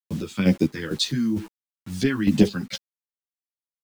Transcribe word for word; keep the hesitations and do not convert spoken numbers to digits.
of the fact that they are two very different